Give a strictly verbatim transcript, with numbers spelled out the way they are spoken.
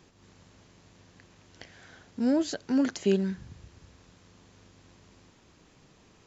муз мультфильм